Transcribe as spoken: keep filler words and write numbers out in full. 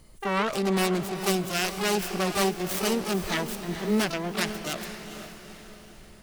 For in the moments of danger, race will obey the same impulse and will never regret it.